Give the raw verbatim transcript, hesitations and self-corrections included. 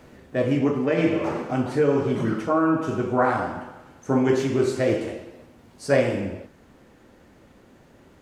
that he would labor until he returned to the ground from which he was taken, saying,